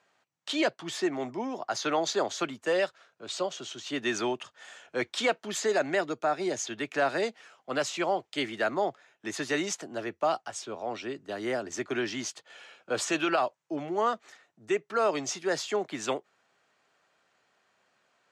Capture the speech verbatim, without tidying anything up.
Qui a poussé Montebourg à se lancer en solitaire euh, sans se soucier des autres ? euh, Qui a poussé la maire de Paris à se déclarer en assurant qu'évidemment les socialistes n'avaient pas à se ranger derrière les écologistes ? euh, Ces deux-là, au moins, déplorent une situation qu'ils ont